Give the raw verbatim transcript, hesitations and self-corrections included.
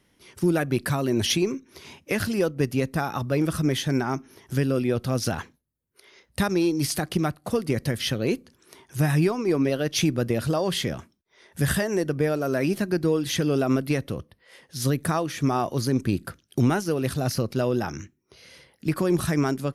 ואולי בעיקר לנשים, איך להיות בדיאטה ארבעים וחמש שנה ולא להיות רזה. תמי ניסתה כמעט כל דיאטה אפשרית, והיום היא אומרת שהיא בדרך לאושר. וכן נדבר על הלהיט הגדול של עולם הדיאטות, זריקה ושמה אוזמפיק, ומה זה הולך לעשות לעולם. לי קוראים חיים מנדבר,